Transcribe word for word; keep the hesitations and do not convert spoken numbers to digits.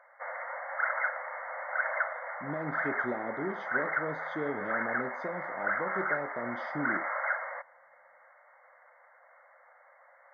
Manfred Kladuš wotrosće w Hermanecach a wopyta tam šulu.